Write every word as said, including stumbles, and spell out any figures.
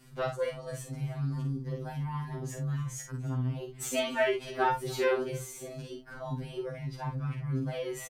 Buckley will listen to him a little bit later on. That was the last goodbye. Stand by to kick off the show. This is Cindy Colby. We're going to talk about her latest